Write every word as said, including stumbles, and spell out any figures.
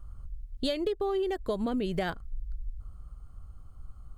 ఎండిపోయిన కొమ్మమీద